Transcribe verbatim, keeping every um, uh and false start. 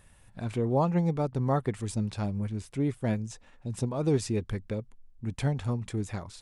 After wandering about the market for some time with his three friends and some others he had picked up, returned home to his house.